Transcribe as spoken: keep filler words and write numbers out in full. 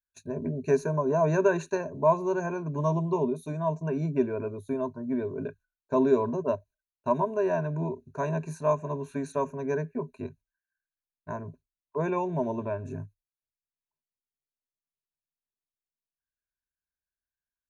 İşte, ne bileyim, keseme ya ya da, işte, bazıları herhâlde bunalımda oluyor. Suyun altında iyi geliyor herhâlde. Suyun altına giriyor böyle. Kalıyor orada da. Tamam da, yani, bu kaynak israfına, bu su israfına gerek yok ki. Yani, böyle olmamalı bence.